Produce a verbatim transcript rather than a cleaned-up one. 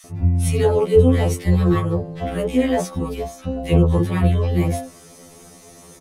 Si la mordedura está en la mano, retire las joyas, de lo contrario, la